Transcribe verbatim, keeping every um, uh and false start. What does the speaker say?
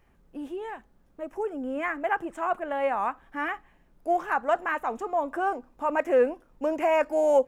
อีเหี้ยไม่พูดอย่างนี้ไม่รับผิดชอบกันเลยเหรอฮะกูขับรถมาสองชั่วโมงครึ่งพอมาถึงมึงเทกู